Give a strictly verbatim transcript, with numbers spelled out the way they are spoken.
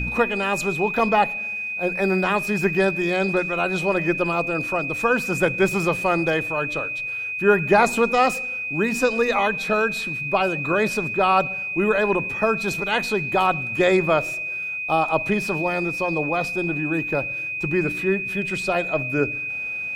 Quick announcements. We'll come back and, and announce these again at the end, but, but I just want to get them out there in front. The first is that this is a fun day for our church. If you're a guest with us, recently our church, by the grace of God, we were able to purchase, but actually God gave us uh, a piece of land that's on the west end of Eureka to be the fu- future site of the